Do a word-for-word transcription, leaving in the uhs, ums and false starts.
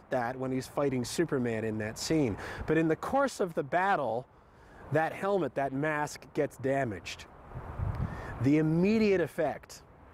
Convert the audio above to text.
that when he's fighting Superman in that scene. But in the course of the battle, that helmet, that mask gets damaged. The immediate effect